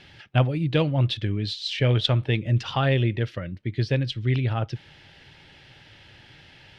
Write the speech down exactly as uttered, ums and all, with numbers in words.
Now, what you don't want to do is show something entirely different, because then it's really hard to